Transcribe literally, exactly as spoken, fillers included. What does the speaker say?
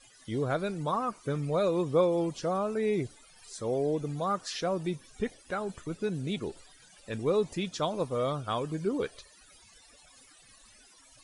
You haven't marked them well, though, Charlie, so the marks shall be picked out with a needle, and we'll teach Oliver how to do it.